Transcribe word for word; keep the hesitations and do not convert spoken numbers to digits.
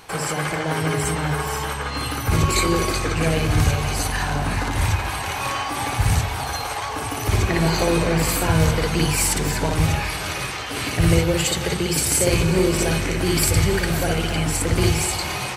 is like a lion's mouth. Into it the drain gave his power. And the whole earth followed the beast with wonder. And they worship the beast, saying, who is like the beast, and who can fight against the beast?